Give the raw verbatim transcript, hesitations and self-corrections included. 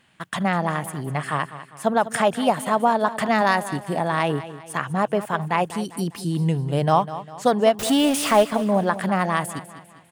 ลัคนาราศีนะคะสำหรับใครที่อยากทราบว่าลัคนาราศีคืออะไรสามารถไปฟังได้ที่ อี พี หนึ่งเลยเนาะส่วนเว็บที่ใช้คำนวณลัคนาราศี